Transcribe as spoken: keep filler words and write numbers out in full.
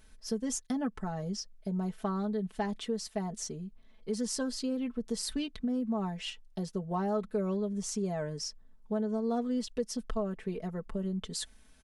So this enterprise, in my fond and fatuous fancy, is associated with the sweet Mae Marsh as the wild girl of the Sierras, one of the loveliest bits of poetry ever put into